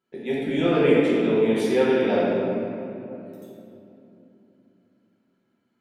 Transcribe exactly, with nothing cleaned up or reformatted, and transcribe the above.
y estudió Derecho en la Universidad de Milán.